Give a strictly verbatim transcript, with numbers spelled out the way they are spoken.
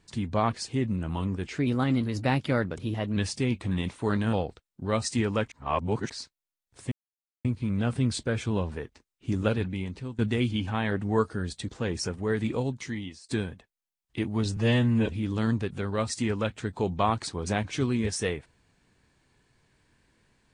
box hidden among the tree line in his backyard, but he had mistaken it for an old, rusty electrobox. Thinking nothing special of it, he let it be until the day he hired workers to place of where the old trees stood. It was then that he learned that the rusty electrical box was actually a safe.